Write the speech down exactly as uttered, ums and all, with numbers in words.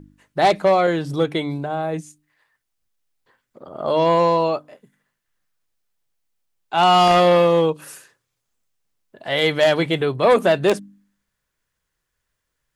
That car is looking nice. Oh, oh. Hey man, we can do both at this